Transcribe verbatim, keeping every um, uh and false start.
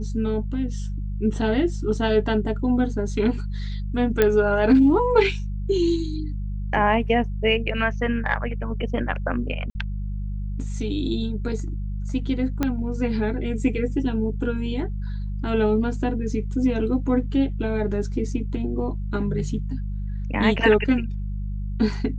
Pues no, pues, ¿sabes? O sea, de tanta conversación me empezó a dar hambre. Ay, ya sé, yo no he cenado, yo tengo que cenar también. Sí, pues, si quieres podemos dejar, eh, si quieres te llamo otro día, hablamos más tardecitos y algo, porque la verdad es que sí tengo hambrecita. Ay, Y claro creo que que sí.